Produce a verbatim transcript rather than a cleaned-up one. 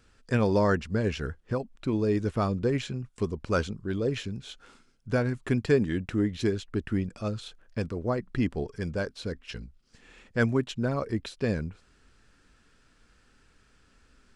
in a large measure, helped to lay the foundation for the pleasant relations that have continued to exist between us and the white people in that section, and which now extend